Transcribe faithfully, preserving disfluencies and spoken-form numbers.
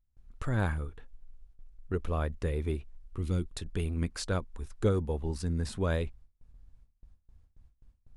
"Proud," replied Davy, provoked at being mixed up with Gobobbles in this way.